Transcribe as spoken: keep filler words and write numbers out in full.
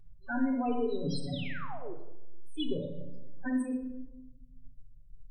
Am nevoie de liniște. Sigur, am zis,